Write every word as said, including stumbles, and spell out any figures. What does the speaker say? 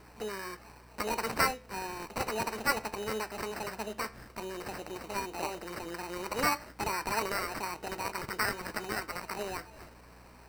prima candidata principal, eh, tres candidatas principales, pues teniendo que son la socialista, no sé si tiene sentido, ni se ve, ni se ve, ni se ve, ni se ve, pero bueno, nada, esa tiene que ver con las campañas, con la campaña, con la recorrida.